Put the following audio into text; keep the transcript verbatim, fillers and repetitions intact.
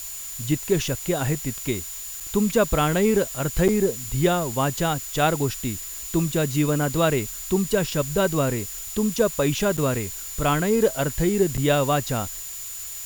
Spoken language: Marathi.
जितके शक्य आहे तितके, तुमच्या प्राणैर अर्थैर धिया वाचा चार गोष्टी, तुमच्या जीवनाद्वारे, तुमच्या शब्दाद्वारे, तुमच्या पैशाद्वारे, प्राणैर अर्थैर धिया वाचा